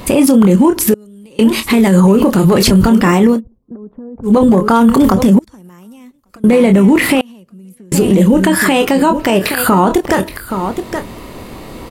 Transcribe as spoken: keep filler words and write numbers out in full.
sẽ dùng để hút giường, nệm hay là gối của cả vợ chồng con cái luôn. Đồ chơi thú bông của con cũng có thể hút thoải mái nha. Còn đây là đầu hút khe của mình sử dụng để hút các khe, các góc kẹt khó tiếp cận, khó tiếp cận.